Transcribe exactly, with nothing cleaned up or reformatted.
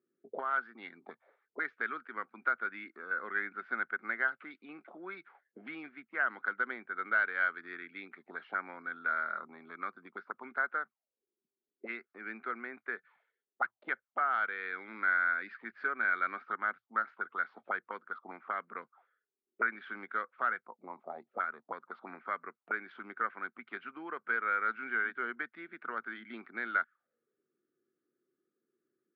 quasi niente. Questa è l'ultima puntata di eh, Organizzazione per Negati, in cui vi invitiamo caldamente ad andare a vedere i link che lasciamo nella, nelle note di questa puntata e eventualmente acchiappare una iscrizione alla nostra masterclass Fai podcast come un fabbro, prendi sul micro, fare, non fai, fare podcast come un fabbro, prendi sul microfono e picchia giù duro per raggiungere i tuoi obiettivi. Trovate i link nella